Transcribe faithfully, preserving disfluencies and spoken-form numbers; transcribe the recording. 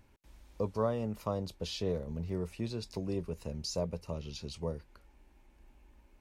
O'Brien finds Bashir and when he refuses to leave with him sabotages his work.